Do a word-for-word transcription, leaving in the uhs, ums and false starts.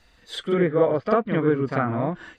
z których go ostatnio wyrzucano,